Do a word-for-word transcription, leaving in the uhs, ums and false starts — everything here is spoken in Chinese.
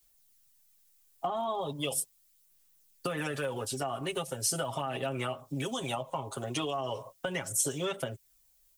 哦，有，对对对，我知道那个粉丝的话，要你要如果你要放，可能就要分两次，因为粉